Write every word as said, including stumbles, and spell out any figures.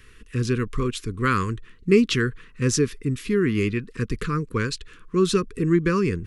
As it approached the ground, nature, as if infuriated at the conquest, rose up in rebellion.